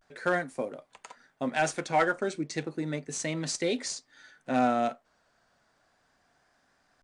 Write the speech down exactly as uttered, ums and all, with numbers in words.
the current photo. Um, as photographers, we typically make the same mistakes. Uh,